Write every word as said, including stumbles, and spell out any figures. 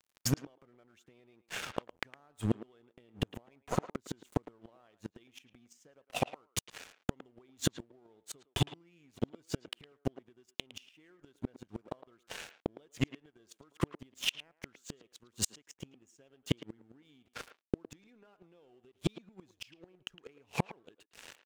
this moment an understanding of God's will and, and divine purposes for their lives, that they should be set apart from the ways of the world. So please listen carefully to this and share this message with others. Let's get into this. First Corinthians chapter six, verses sixteen to seventeen, we read, "For do you not know that he who is joined to a harlot